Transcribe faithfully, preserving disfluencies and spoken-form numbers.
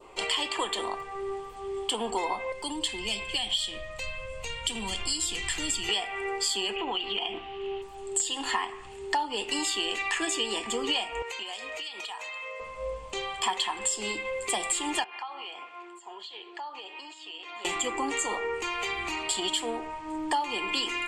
开拓者，中国工程院院士，中国医学科学院学部委员，青海高原医学科学研究院原院长。他长期在青藏高原从事高原医学研究工作，提出高原病